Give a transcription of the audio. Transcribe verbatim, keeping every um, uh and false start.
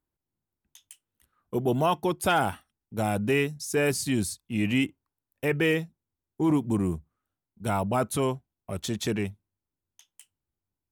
Okpomọkụ taa ga-adị Celsius iri ebe urukpuru ga-agbatụ ọchịchịrị.